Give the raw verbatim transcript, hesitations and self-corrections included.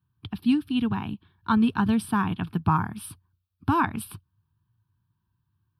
a few feet away, on the other side of the bars. Bars!